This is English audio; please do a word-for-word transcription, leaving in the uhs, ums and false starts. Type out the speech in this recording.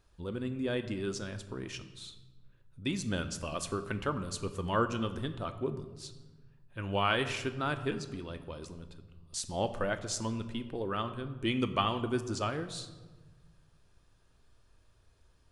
limiting the ideas and aspirations. These men's thoughts were conterminous with the margin of the Hintock woodlands, and why should not his be likewise limited? A small practice among the people around him being the bound of his desires?